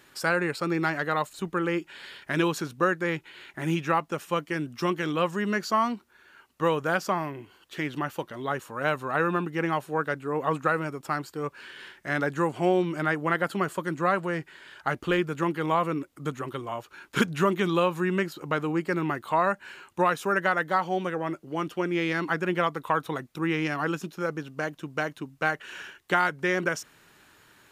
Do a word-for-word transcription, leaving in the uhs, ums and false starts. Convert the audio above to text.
Saturday or Sunday night. I got off super late, and it was his birthday, and he dropped the fucking Drunken Love remix song. Bro, that song changed my fucking life forever. I remember getting off work. I drove. I was driving at the time still, and I drove home. And I, when I got to my fucking driveway, I played the Drunken Love and the Drunken Love, the Drunken Love remix by The Weeknd in my car. Bro, I swear to God, I got home like around one twenty a m I didn't get out the car till like three a m I listened to that bitch back to back to back. God damn, that's.